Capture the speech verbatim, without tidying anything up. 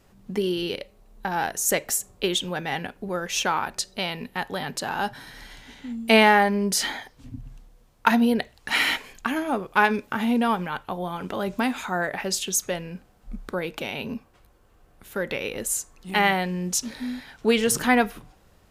the uh, six Asian women were shot in Atlanta. Mm-hmm. And I mean, I don't know. I'm, I know I'm not alone, but like my heart has just been breaking for days. Yeah. And mm-hmm. we just kind of